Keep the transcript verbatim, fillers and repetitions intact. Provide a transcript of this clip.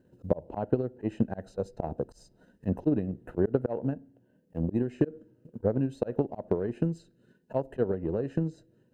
about popular patient access topics, including career development and leadership, revenue cycle operations, healthcare regulations,